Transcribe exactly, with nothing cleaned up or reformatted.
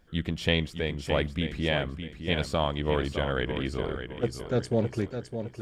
you can change things like B P M in a song you've already generated easily. That's, that's one click. That's one click.